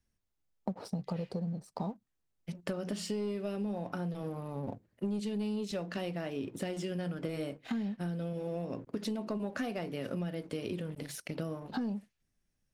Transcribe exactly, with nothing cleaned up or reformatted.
お子さん行かれてるんですか？えっと、私はもう、あの、にじゅうねん以上海外在住なので、はい。あの、うちの子も海外で生まれているんですけど、はい。